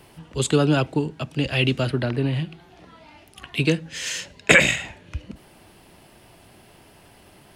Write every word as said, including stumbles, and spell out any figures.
उसके बाद में आपको अपने आईडी पासवर्ड डाल देने हैं, ठीक है।